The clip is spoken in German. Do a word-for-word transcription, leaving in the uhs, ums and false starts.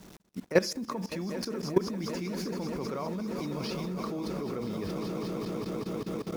Die ersten Computer wurden mit Hilfe von Programmen in Maschinencode programmiert.